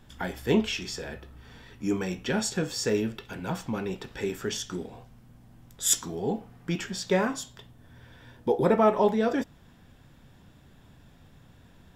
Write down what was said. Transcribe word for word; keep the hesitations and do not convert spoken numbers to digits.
"I think," she said, "you may just have saved enough money to pay for school." "School?" Beatrice gasped. "But what about all the other things?"